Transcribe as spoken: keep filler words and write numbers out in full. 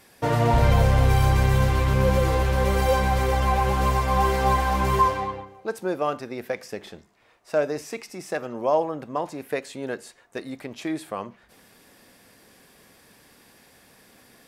Let's move on to the effects section. So there's sixty-seven Roland multi-effects units that you can choose from.